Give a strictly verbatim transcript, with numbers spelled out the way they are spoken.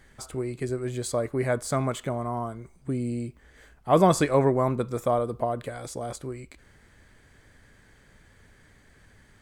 last week is it was just like we had so much going on. We, I was honestly overwhelmed at the thought of the podcast last week.